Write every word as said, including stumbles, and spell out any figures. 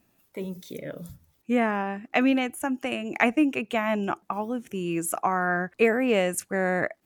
Thank you. Yeah. I mean, it's something I think, again, all of these are areas where